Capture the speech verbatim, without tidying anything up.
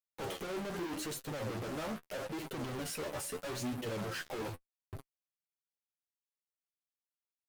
Odpoledne budu cestovat do Brna, tak bych to donesl asi až zítra do školy.